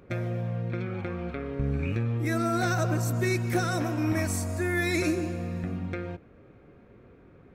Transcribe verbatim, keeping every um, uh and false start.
Your love has become a mystery.